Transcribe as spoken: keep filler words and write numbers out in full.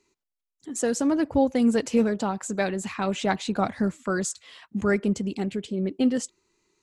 So some of the cool things that Taylor talks about is how she actually got her first break into the entertainment industry